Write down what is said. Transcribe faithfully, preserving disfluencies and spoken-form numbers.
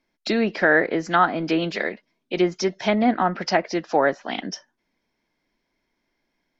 Duiker is not endangered; it is dependent on protected forest land.